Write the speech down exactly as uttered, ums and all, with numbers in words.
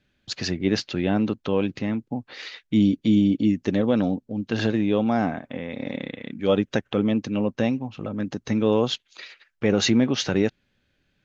Tenemos que seguir estudiando todo el tiempo y, y- y tener, bueno, un, un tercer idioma. Eh, yo ahorita actualmente no lo tengo, solamente tengo dos, pero sí me gustaría